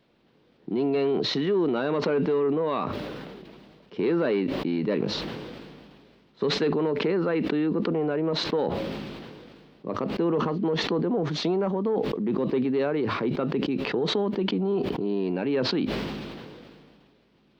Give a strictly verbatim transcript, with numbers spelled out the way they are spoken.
人間始終悩まされておるのは経済であります。そしてこの経済ということになりますと、分かっておるはずの人でも不思議なほど利己的であり排他的競争的になりやすい、